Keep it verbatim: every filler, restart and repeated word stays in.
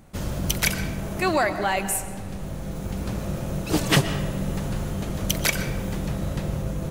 Good work, Legs.